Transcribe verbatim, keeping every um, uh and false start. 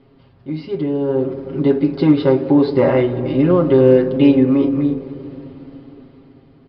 You see the the picture which I post that I, you know, the day you meet me.